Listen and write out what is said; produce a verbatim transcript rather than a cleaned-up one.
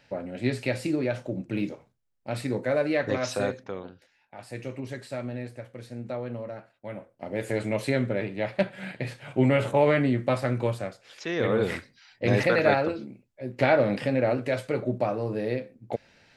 años. Y es que has sido y has cumplido. Has ido cada día a clase, Exacto. has hecho tus exámenes, te has presentado en hora. Bueno, a veces no siempre, ya es- uno es joven y pasan cosas. Sí, Pero obvio. en Nadie es perfecto. general, eh, claro, en general te has preocupado de